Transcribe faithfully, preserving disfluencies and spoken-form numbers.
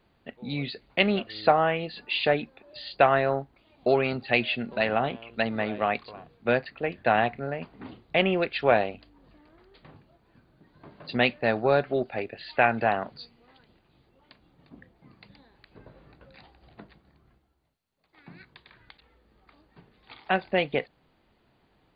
use any size, shape, style, orientation they like. They may write vertically, diagonally, any which way, to make their Word wallpaper stand out. As they get